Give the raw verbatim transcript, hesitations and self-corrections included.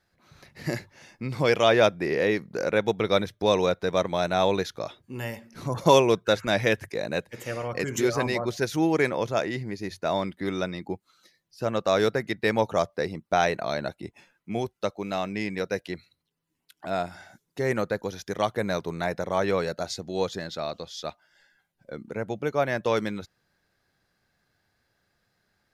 noi rajat, niin ei republikaanisessa puolueet ei varmaan enää olisikaan ne. ollut tässä näin hetkeen. Et, et et kyllä se, niinku, se suurin osa ihmisistä on kyllä, niinku, sanotaan jotenkin demokraatteihin päin ainakin, mutta kun nämä on niin jotenkin äh, keinotekoisesti rakenneltu näitä rajoja tässä vuosien saatossa, republikaanien toiminnasta